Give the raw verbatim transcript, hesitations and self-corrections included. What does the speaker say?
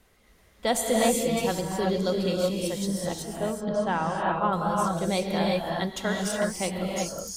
Destinations have included locations such as Mexico, Nassau, Bahamas, Jamaica, and Turks and Caicos.